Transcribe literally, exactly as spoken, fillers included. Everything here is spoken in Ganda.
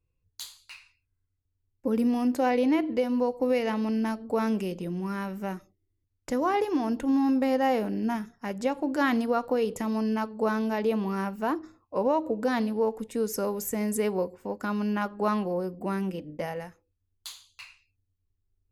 Buli muntu alina eddembe okubeera munnaggwanga eryo mw'ava. Tewali muntu mu mbeera yonna ajja kugaanibwa kweyita munnaggwanga lye mw'ava oba okugaanibwa okukyusa obusenze bwe okufuuka munnaggwanga ow'eggwanga eddala.